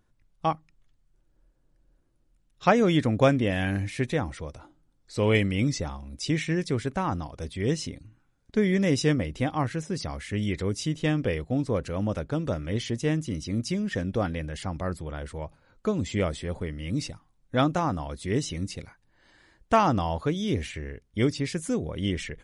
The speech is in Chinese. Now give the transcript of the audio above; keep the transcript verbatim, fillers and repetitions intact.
二，还有一种观点是这样说的，所谓冥想其实就是大脑的觉醒。对于那些每天二十四小时、一周七天被工作折磨的根本没时间进行精神锻炼的上班族来说，更需要学会冥想，让大脑觉醒起来。大脑和意识，尤其是自我意识，